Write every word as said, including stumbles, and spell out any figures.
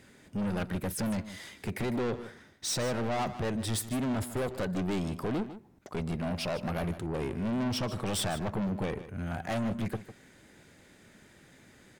una dell'applicazione che credo serva per gestire una flotta di veicoli, quindi non so, magari tu hai, non so che cosa serva, comunque eh, è un'applicazione